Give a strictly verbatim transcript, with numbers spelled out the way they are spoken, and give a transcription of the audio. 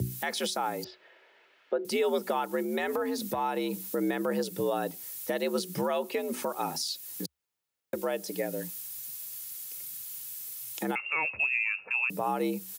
exercise, but deal with God. Remember his body, remember his blood, that it was broken for us. And the bread together. And our body